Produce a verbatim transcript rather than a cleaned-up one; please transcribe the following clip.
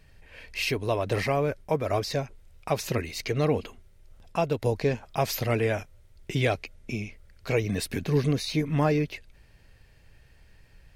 щоб глава держави обирався австралійським народом. А допоки Австралія, як і країни співдружності, мають